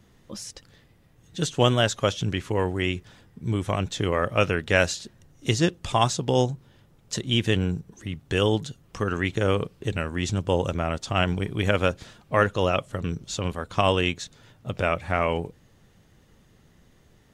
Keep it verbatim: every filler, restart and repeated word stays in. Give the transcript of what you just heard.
Just one last question before we move on to our other guest. Is it possible to even rebuild Puerto Rico in a reasonable amount of time? We, we have an article out from some of our colleagues about how